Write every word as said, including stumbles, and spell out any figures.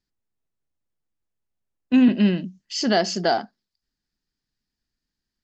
嗯嗯，是的，是的。